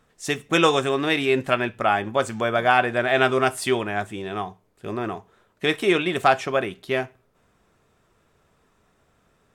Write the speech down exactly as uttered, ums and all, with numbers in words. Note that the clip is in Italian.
Se, quello secondo me rientra nel Prime. Poi se vuoi pagare è una donazione alla fine, no? Secondo me no. Perché io lì ne faccio parecchie, eh.